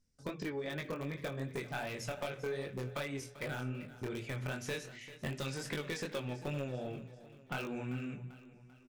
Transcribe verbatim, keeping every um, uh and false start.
contribuían económicamente a esa parte de, del país eran de origen francés. Entonces creo que se tomó como algún